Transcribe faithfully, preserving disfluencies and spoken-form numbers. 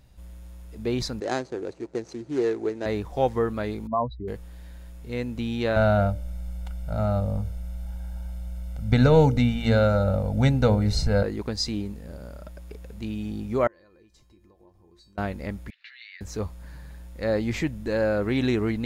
based on the answer. As you can see here, when I hover my mouse here in the uh, uh, below the uh, window is uh, you can see uh, the U R L H T T P localhost nine M P three, and so uh, you should uh, really rename